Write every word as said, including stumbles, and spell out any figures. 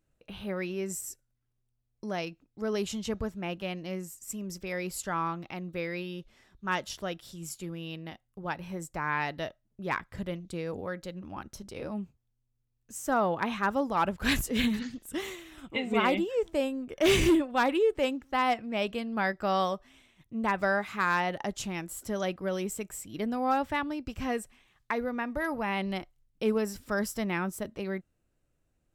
Harry's like relationship with Meghan is seems very strong and very much like he's doing what his dad, yeah, couldn't do or didn't want to do. So I have a lot of questions. Why do you think, why do you think that Meghan Markle never had a chance to like really succeed in the royal family? Because I remember when it was first announced that they were